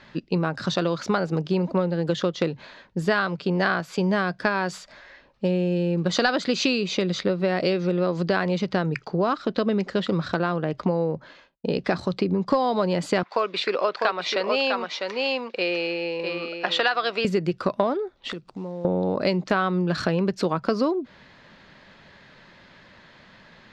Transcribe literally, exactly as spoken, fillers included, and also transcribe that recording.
עם ההכחשה לאורך זמן, אז מגיעים כמו רגשות של זעם, קנאה, שנאה, כעס. בשלב השלישי של שלבי האבל והאובדן יש את המיקוח, יותר במקרה של מחלה אולי כמו קח אותי במקום, או אני אעשה הכל בשביל עוד כמה שנים. כמה שנים. השלב הרביעי זה דיכאון, של כמו אין טעם לחיים בצורה כזו.